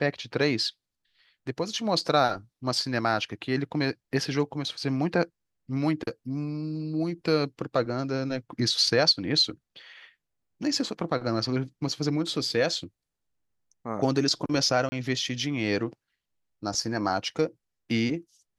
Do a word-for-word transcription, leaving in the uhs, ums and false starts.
Pact três, depois de te mostrar uma cinemática que ele come... esse jogo começou a fazer muita, muita, muita propaganda, né, e sucesso nisso. Nem sei se foi propaganda, mas ele começou a fazer muito sucesso Ah, quando eles começaram a investir dinheiro na cinemática e